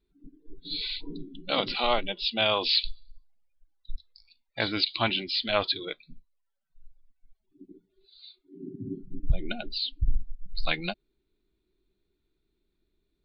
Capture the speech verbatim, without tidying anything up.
Oh, it's hard and it smells. It has this pungent smell to it. Like nuts. It's like nuts.